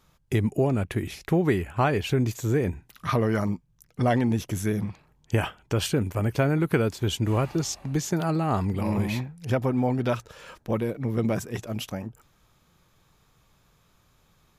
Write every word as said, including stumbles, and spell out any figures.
Im Ohr natürlich. Tobi, hi, schön dich zu sehen. Hallo Jan, lange nicht gesehen. Ja, das stimmt. War eine kleine Lücke dazwischen. Du hattest ein bisschen Alarm, glaube ich. Mhm. Ich habe heute Morgen gedacht, boah, der November ist echt anstrengend.